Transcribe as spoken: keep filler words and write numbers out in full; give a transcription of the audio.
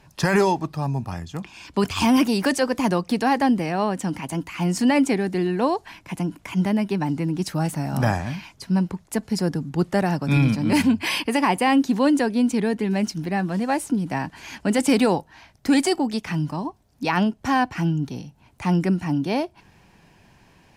재료부터 한번 봐야죠. 뭐 다양하게 이것저것 다 넣기도 하던데요. 전 가장 단순한 재료들로 가장 간단하게 만드는 게 좋아서요. 네. 좀만 복잡해져도 못 따라 하거든요. 음, 저는. 음. 그래서 가장 기본적인 재료들만 준비를 한번 해봤습니다. 먼저 재료, 돼지고기 간 거, 양파 반 개, 당근 반 개,